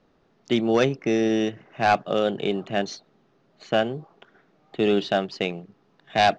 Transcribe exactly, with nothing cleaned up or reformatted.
ទីមួយគឺ have an intention to do something have